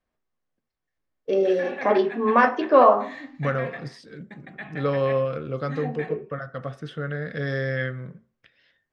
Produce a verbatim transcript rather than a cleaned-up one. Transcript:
Eh, carismático. Bueno, es, eh, lo, lo canto un poco para capaz te suene. eh,